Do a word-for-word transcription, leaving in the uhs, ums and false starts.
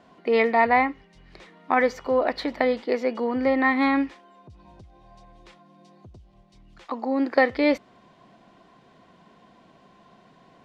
तेल डाला है और इसको अच्छी तरीके से गूंद लेना है। और गूंद करके